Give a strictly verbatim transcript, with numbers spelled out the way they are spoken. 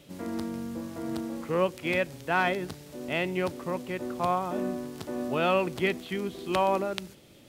Crooked dice and your crooked cards will get you slaughtered